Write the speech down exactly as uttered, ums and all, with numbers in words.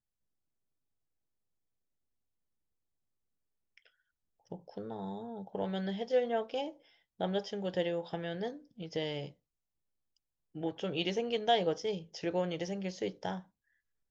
그렇구나. 그러면은 해질녘에 남자친구 데리고 가면은 이제 뭐 좀 일이 생긴다 이거지? 즐거운 일이 생길 수 있다.